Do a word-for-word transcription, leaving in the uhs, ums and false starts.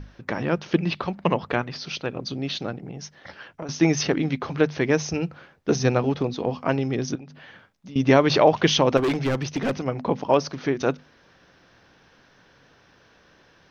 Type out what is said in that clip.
Geiert, finde ich, kommt man auch gar nicht so schnell an so Nischen-Animes. Aber das Ding ist, ich habe irgendwie komplett vergessen, dass ja Naruto und so auch Anime sind. Die, die habe ich auch geschaut, aber irgendwie habe ich die gerade in meinem Kopf rausgefiltert.